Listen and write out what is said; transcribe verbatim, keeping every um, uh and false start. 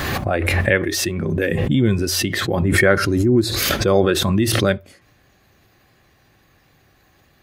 like every single day. Even the six one, if you actually use the always on display,